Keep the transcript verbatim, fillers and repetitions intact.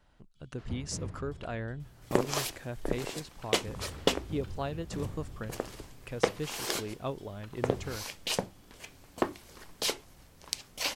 the piece of curved iron out of his capacious pocket. He applied it to a hoofprint, conspicuously outlined in the turf.